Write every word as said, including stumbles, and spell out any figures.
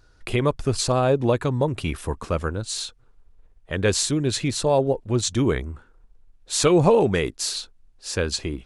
came up the side like a monkey for cleverness, and as soon as he saw what was doing, "So ho, mates," says he.